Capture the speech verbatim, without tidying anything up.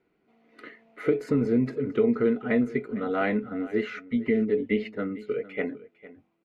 Pfützen sind im Dunkeln einzig und allein an sich spiegelnden Lichtern zu erkennen.